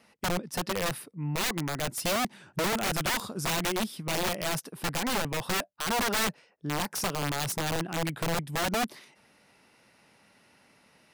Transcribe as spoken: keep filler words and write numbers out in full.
im Z D F Morgenmagazin. Nun also doch, sage ich, weil ja erst vergangene Woche andere, laxere Maßnahmen angekündigt wurden.